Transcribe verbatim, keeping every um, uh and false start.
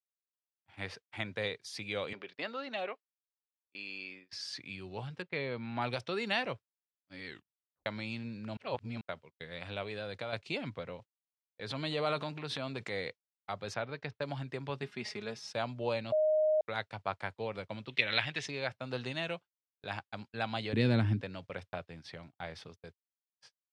es- gente siguió invirtiendo dinero y, s- y hubo gente que malgastó dinero. Eh, a mí no me importa porque es la vida de cada quien, pero eso me lleva a la conclusión de que a pesar de que estemos en tiempos difíciles, sean buenos, placas, vacas gordas, como tú quieras, la gente sigue gastando el dinero, la, la mayoría de la gente no presta atención a esos detalles.